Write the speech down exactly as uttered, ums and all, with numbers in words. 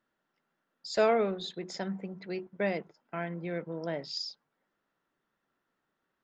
Sorrows with something to eat bread are endurable less.